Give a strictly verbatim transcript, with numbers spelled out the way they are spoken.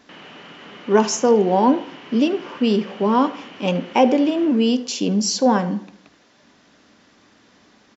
Russel Wong, Lim Hwee Hua and Adelene Wee Chin Suan.